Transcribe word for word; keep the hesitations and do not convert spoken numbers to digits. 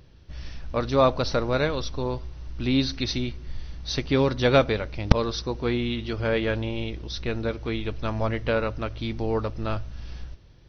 और जो आपका सर्वर है उसको प्लीज किसी सिक्योर जगह पे रखें और उसको कोई जो है यानी उसके अंदर कोई अपना मॉनिटर, अपना कीबोर्ड, अपना